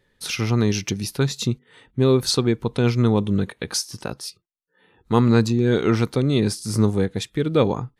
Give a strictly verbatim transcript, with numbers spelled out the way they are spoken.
rozszerzonej rzeczywistości miały w sobie potężny ładunek ekscytacji. Mam nadzieję, że to nie jest znowu jakaś pierdoła